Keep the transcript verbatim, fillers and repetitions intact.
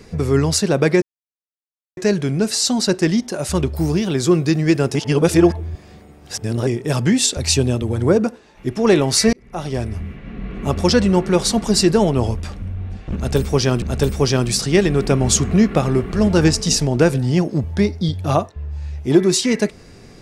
veut lancer la bagatelle de neuf cents satellites afin de couvrir les zones dénuées d'intérêt. Buffalo. Airbus, actionnaire de OneWeb, et pour les lancer, Ariane. Un projet d'une ampleur sans précédent en Europe. Un tel projet, un tel projet industriel est notamment soutenu par le Plan d'investissement d'avenir, ou P I A, et le dossier est